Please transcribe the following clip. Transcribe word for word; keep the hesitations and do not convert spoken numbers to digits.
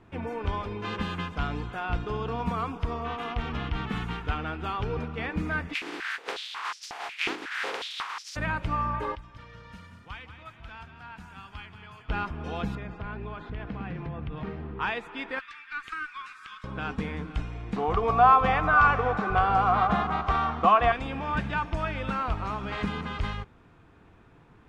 म्हणून सांगता दोरोम आमचो जाणा जावन केन्ना वायट कोत्ता ताका वायट मेवता अशें सांग अशें पाय म्हजो आयज कितें सांगूंक सोदता तें सोडून हांवें हाडूंक ना दोळ्यांनी मजा पळयलां हांवें